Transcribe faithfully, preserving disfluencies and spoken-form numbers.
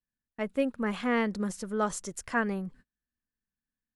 I think my hand must have lost its cunning.